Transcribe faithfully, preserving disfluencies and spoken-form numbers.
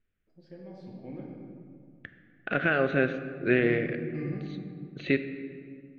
¿Cómo se llama? ¿Sukuna? Ajá, o sea, es, eh, Ujú. sí,